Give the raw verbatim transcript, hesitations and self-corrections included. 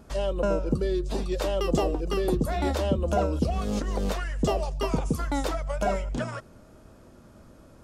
Animal, it may be an animal, it may be an animal. One, two, three, four, five, six, seven, eight, nine.